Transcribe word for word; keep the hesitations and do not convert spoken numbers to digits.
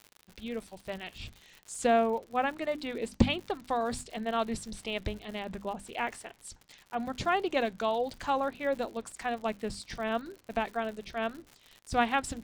beautiful finish. So what I'm going to do is paint them first, and then I'll do some stamping and add the glossy accents. Um, we're trying to get a gold color here that looks kind of like this trim, the background of the trim. So I have some